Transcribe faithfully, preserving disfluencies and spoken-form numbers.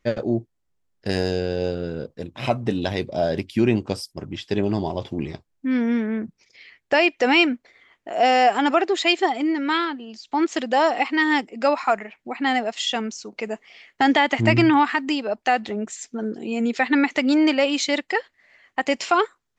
بقوا آه، الحد اللي هيبقى ريكيورينج كاستمر بيشتري منهم على طول يعني. امم طيب تمام. آه، انا برضو شايفة ان مع السبونسر ده احنا ه- جو حر واحنا هنبقى في الشمس وكده، فانت هتحتاج ان مم. هو حد يبقى بتاع درينكس يعني، فاحنا محتاجين نلاقي شركة هتدفع